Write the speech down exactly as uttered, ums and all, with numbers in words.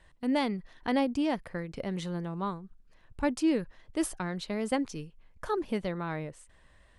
And then an idea occurred to M. Gillenormand. "Pardieu, this armchair is empty. Come hither, Marius."